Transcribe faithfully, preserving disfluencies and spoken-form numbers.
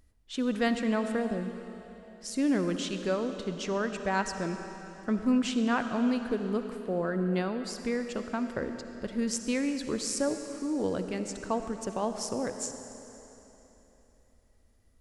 She would venture no further. Sooner would she go to George Bascom, from whom she not only could look for no spiritual comfort, but whose theories were so cruel against culprits of all sorts.